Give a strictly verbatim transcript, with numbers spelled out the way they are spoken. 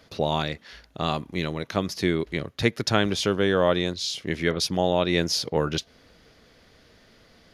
apply. Um, you know, when it comes to, you know, take the time to survey your audience. If you have a small audience, or just